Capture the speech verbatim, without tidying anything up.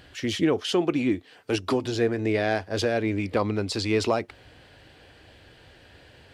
She's, you know, somebody who, as good as him in the air, as aerially dominant as he is, like...